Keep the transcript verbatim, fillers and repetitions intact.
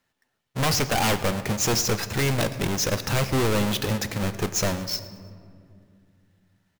Most of the album consists of three medleys of tightly arranged interconnected songs.